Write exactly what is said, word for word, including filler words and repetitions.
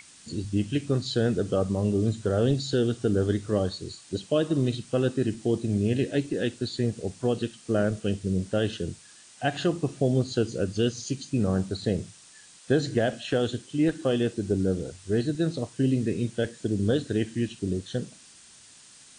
is deeply concerned about Mangaung's growing service delivery crisis, despite the municipality reporting nearly eighty-eight percent of projects planned for implementation. Actual performance sits at just sixty-nine percent. This gap shows a clear failure to deliver. Residents are feeling the impact through missed refuge collection,